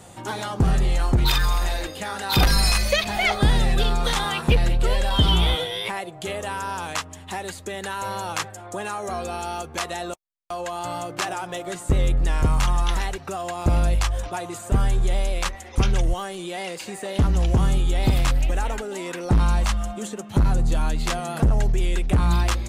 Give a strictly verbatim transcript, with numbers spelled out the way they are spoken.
I got money on me now, had to count out. Had to get up, had to get up, had to spin up. When I roll up, bet that low up, bet I make her sick now. Uh, had to glow up, like the sun, yeah. I'm the one, yeah. She say I'm the one, yeah. But I don't believe the lies. You should apologize, yeah. Cause I won't be the guy.